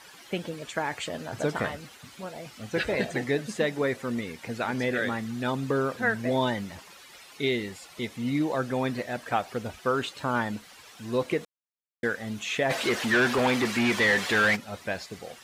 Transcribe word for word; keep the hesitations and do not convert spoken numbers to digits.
thinking attraction at That's the okay. time. When I That's okay. It's a good segue for me because I made great. it my number Perfect. one is if you are going to Epcot for the first time, look at and check if you're going to be there during a festival.